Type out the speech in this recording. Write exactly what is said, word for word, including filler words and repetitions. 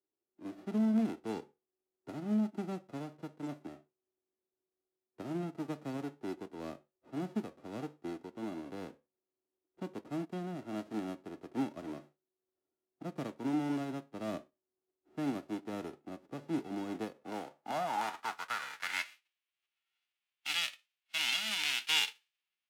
後ろを見ると弾幕が変わっちゃってますね。弾幕が変わるっていうことは話が変わるっていうことなので、ちょっと関係ない話になっている時もあります。だからこの問題だったら線が引いてある懐かしい思い出の前を